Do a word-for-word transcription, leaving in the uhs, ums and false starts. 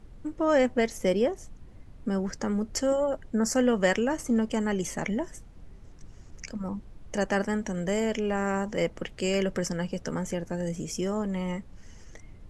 ¿Podés ver series? Me gusta mucho no solo verlas, sino que analizarlas. Como tratar de entenderlas, de por qué los personajes toman ciertas decisiones.